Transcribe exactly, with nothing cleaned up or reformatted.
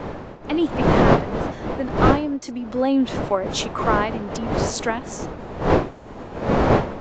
anything happens, then I am to be blamed for it," she cried in deep distress.